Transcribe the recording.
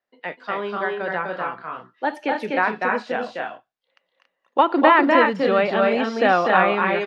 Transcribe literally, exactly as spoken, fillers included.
at colleen greco dot com. Let's get Let's you get back, you back to the show. To the show. Welcome, Welcome back, back to the Joy Unleashed Show. I am your